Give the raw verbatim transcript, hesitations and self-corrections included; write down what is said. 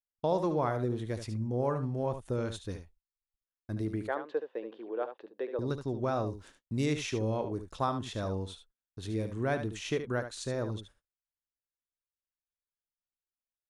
All the while he was getting more and more thirsty, and he began to think he would have to dig a little well near shore with clamshells, as he had read of shipwrecked sailors